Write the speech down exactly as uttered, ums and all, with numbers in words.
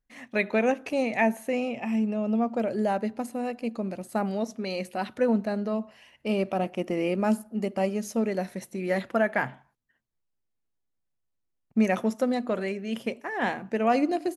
¿Recuerdas que hace, ay no, no me acuerdo, la vez pasada que conversamos me estabas preguntando eh, para que te dé más detalles sobre las festividades por acá? Mira, justo me acordé y dije, ah, pero hay una